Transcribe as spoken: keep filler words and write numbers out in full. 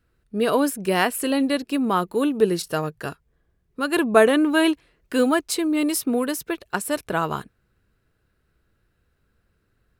مےٚ اوس gas cylinder کہ معقول بلٕچ توقع، مگر بڑن وٲلۍ قیمت چھ میٲنس موڈس پیٹھ اثر تراوان۔